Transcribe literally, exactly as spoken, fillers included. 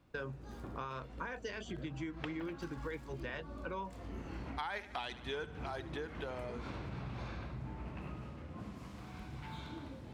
them. Uh, I have to ask you, did you were you into the Grateful Dead at all? I I did I did. Uh...